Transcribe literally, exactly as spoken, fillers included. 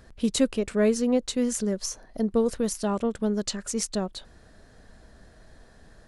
He took it, raising it to his lips, and both were startled when the taxi stopped.